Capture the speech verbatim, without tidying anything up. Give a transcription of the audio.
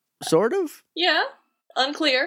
Sort of? Yeah. Unclear.